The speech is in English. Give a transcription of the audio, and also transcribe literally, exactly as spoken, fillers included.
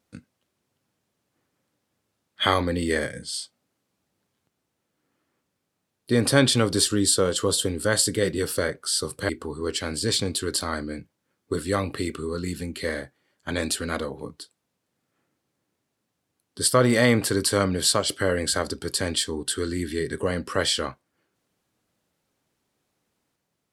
How many years? The intention of this research was to investigate the effects of people who are transitioning to retirement with young people who are leaving care and entering adulthood. The study aimed to determine if such pairings have the potential to alleviate the growing pressure